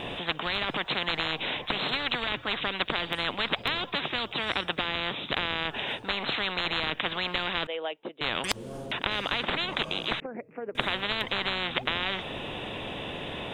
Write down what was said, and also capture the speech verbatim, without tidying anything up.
This is a great opportunity to hear directly from the president without the filter of the biased uh, mainstream media, because we know how they like to do. Um, I think for, for the president, it is as